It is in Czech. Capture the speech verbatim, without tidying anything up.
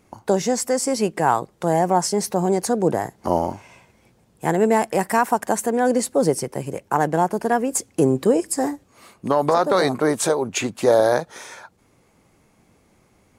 To, že jste si říkal, to je vlastně z toho něco bude. No. Já nevím, jaká fakta jste měl k dispozici tehdy, ale byla to teda víc intuice? No, byla to, to intuice určitě.